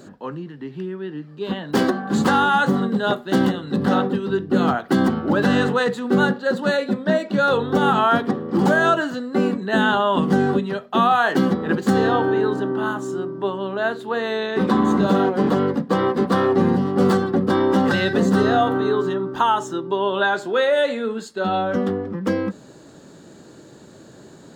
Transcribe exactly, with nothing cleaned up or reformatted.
or needed to hear it again. The stars are enough for him to cut through the dark. Where there's way too much, that's where you make your mark. The world is in need now of you and your art, and if it still feels impossible, that's where you start. And if it still feels impossible, that's where you start.